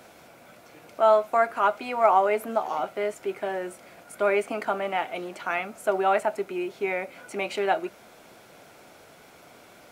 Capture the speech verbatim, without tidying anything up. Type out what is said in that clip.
Well, for copy, we're always in the office because stories can come in at any time, so we always have to be here to make sure that we